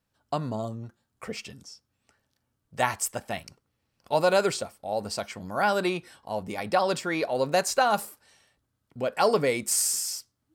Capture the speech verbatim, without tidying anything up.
among Christians. That's the thing. All that other stuff, all the sexual morality, all of the idolatry, all of that stuff, what elevates